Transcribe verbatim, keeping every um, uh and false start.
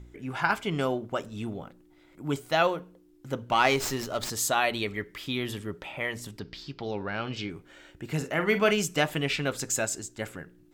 You have to know what you want without the biases of society, of your peers, of your parents, of the people around you, because everybody's definition of success is different.